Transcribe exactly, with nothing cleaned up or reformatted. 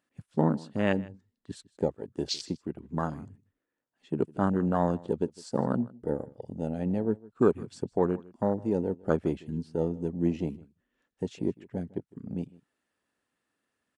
If Florence had discovered this secret of mine, I should have found her knowledge of it so unbearable that I never could have supported all the other privations of the regime that she extracted from me.